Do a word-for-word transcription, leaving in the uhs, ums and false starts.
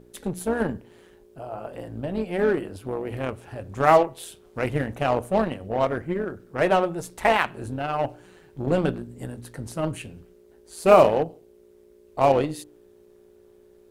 Concern uh, in many areas where we have had droughts, right here in California, water here, right out of this tap is now limited in its consumption. So, always